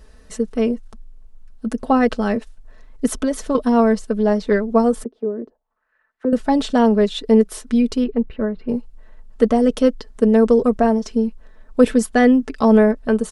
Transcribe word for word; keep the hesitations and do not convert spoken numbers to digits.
of faith, but the quiet life, its blissful hours of leisure well secured. For the French language in its beauty and purity, the delicate, the noble urbanity, which was then the honour and the